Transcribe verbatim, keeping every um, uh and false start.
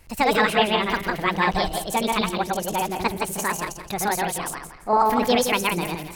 To tell you how much bravery and uncomfortable the ragdoll appears, it's only telling us what it is to go from this society to a source or a cell, or from the dearest friend never known,